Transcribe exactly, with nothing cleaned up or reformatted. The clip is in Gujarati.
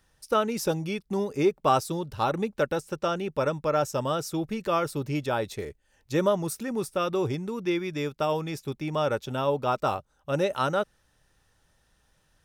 હિન્દુસ્તાની સંગીતનું એક પાસું ધાર્મિક તટસ્થતાની પરંપરા સમા સૂફી કાળ સુધી જાય છે, જેમાં મુસ્લિમ ઉસ્તાદો હિન્દુ દેવી દેવતાઓની સ્તુતિમાં રચનાઓ ગાતા અને આના